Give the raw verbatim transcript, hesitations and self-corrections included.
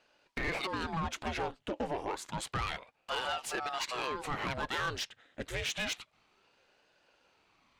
Lautsprecher, der Oberhorst aus Bayern. Ah, erzähl mir nicht drin. Verheimert ernst. Et wischt nicht.